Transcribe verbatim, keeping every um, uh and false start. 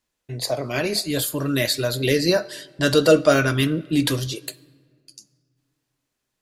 Dins armaris i es forneix l'església de tot el parament litúrgic.